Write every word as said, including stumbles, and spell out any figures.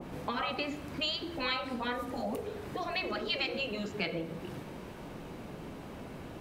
और it is three point one four, तो हमें वही वैल्यू यूज करनी होगी।